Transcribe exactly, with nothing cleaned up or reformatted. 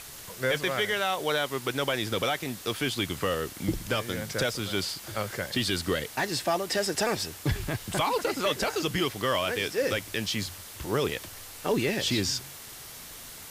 That's if they right. figure it out, whatever, but nobody needs to know. But I can officially confirm nothing. Yeah, Tessa's just, okay. she's just great. I just followed Tessa Thompson. Follow Tessa? Oh, Tessa's a beautiful girl. I think. Like, and she's brilliant. Oh, yeah. She is